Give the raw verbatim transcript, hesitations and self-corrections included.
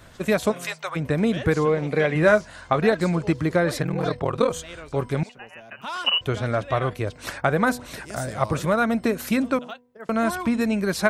Decía, son ciento veinte mil, pero en realidad habría que multiplicar ese número por dos, porque muchos en las parroquias. Además, aproximadamente ciento personas piden ingresar